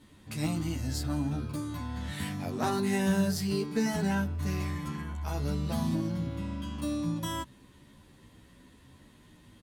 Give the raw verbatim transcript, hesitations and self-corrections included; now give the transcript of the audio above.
Kane is home. How long has he been out there all alone?